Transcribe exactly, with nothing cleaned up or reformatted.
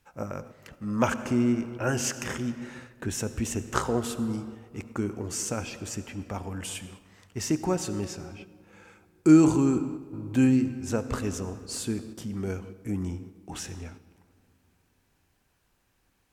euh, marqué, inscrit, que ça puisse être transmis et qu'on sache que c'est une parole sûre. Et c'est quoi ce message ? Heureux dès à présent ceux qui meurent unis au Seigneur.